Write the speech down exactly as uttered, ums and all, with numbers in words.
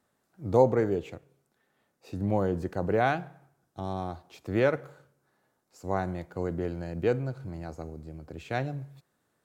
Добрый вечер. седьмое декабря, четверг. С вами «Колыбельная бедных». Меня зовут Дима Трещанин.